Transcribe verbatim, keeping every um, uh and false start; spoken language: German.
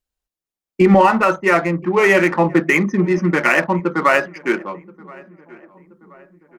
Ich meine, dass die Agentur ihre Kompetenz in diesem Bereich unter Beweis gestellt hat.